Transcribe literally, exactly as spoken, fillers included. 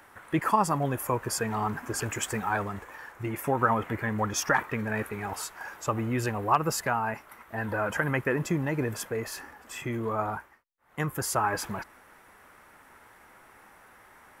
because I'm only focusing on this interesting island, the foreground was becoming more distracting than anything else. So I'll be using a lot of the sky and uh, trying to make that into negative space to uh, emphasize my